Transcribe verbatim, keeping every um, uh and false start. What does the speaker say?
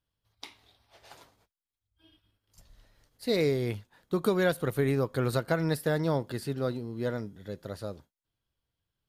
Sí, ¿tú qué hubieras preferido? ¿Que lo sacaran este año o que sí lo hubieran retrasado?